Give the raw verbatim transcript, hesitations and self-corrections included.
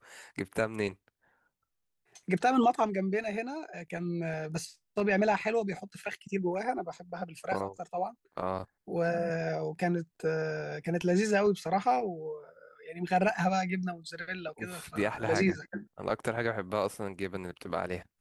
جبتها منين؟ جبتها من مطعم جنبنا هنا، كان بس هو بيعملها حلوه، بيحط فراخ كتير جواها، انا بحبها بالفراخ واو. اكتر طبعا. اه. و- وكانت كانت لذيذه قوي بصراحه، ويعني مغرقها بقى جبنه موتزاريلا وكده، اوف، دي احلى حاجه. فلذيذه. انا اكتر حاجه بحبها اصلا الجبن اللي بتبقى عليها.